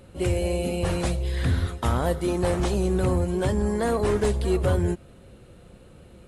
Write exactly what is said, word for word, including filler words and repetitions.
ಆ ದಿನ ನೀನು ನನ್ನ ಹುಡುಕಿ ಬಂದ